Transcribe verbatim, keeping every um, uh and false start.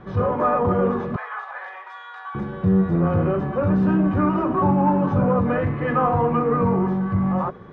So my world's made of hate. Let a person to the fools who are making all the rules.